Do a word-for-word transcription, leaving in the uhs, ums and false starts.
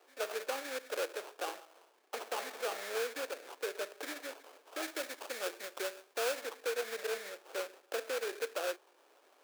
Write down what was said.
Заведание протеста. И сам сам не уверен, что этот кризис только лишь чиновники по обе стороны границы, которые пытаются